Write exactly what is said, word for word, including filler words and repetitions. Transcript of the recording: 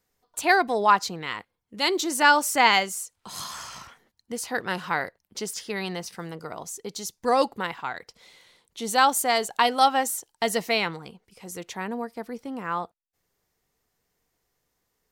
Terrible watching that. Then Giselle says, oh, this hurt my heart, just hearing this from the girls. It just broke my heart. Giselle says, I love us as a family, because they're trying to work everything out.